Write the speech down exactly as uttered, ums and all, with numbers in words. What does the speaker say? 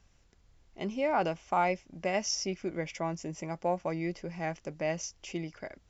and here are the five best seafood restaurants in Singapore for you to have the best Chilli Crab